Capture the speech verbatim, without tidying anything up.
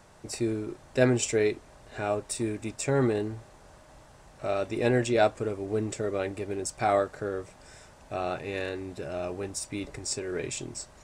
to demonstrate how to determine uh, the energy output of a wind turbine given its power curve uh, and uh, wind speed considerations.